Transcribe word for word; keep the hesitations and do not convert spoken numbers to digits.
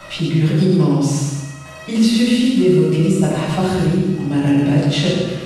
Figure immense, il suffit d'évoquer Salah Fakhri ou Maral Batch